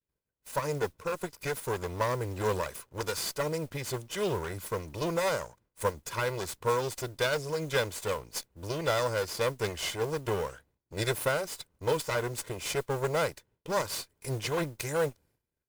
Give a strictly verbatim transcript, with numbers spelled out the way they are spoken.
Find the perfect gift for the mom in your life with a stunning piece of jewelry from Blue Nile. From timeless pearls to dazzling gemstones, Blue Nile has something she'll adore. Need it fast? Most items can ship overnight. Plus, enjoy guaranteed